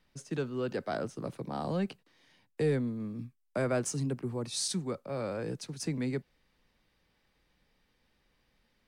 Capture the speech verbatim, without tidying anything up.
tit at vide, at jeg bare altid var for meget, ikke? Øhm, og jeg var altid hende, der blev hurtigt sur, og jeg tog ting mega